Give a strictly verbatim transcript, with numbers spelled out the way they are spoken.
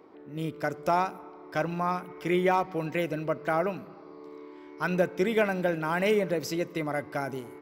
நீ கர்த்தா, கர்மா, கிரியா போன்றே தென்பட்டாலும் அந்த திரிகணங்கள் நானே என்ற விஷயத்தை மறக்காதே.